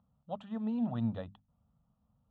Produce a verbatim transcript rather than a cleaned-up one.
What do you mean, Wingate?